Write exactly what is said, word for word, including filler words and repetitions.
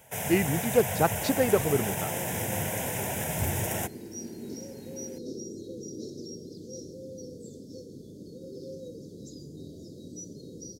এই রুটিটা যাচ্ছে তাই রকমের মোটা।